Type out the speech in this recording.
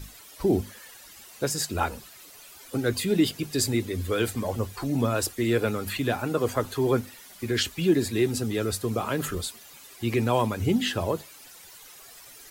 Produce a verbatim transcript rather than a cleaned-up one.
Puh, das ist lang. Und natürlich gibt es neben den Wölfen auch noch Pumas, Bären und viele andere Faktoren, die das Spiel des Lebens im Yellowstone beeinflussen. Je genauer man hinschaut,